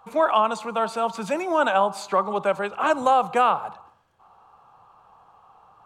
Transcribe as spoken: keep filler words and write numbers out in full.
If we're honest with ourselves, does anyone else struggle with that phrase? I love God.